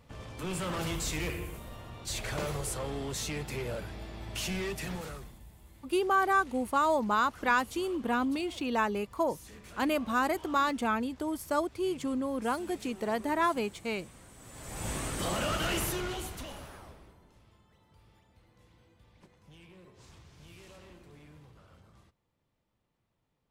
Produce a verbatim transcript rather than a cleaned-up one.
無様に散れ。力の差を教えてやる。消えてもらう。યોગીમારા ગુફાઓમાં પ્રાચીન બ્રાહ્મી શિલાલેખો અને ભારતમાં જાણીતું સૌથી જૂનું રંગચિત્ર ધરાવે છે.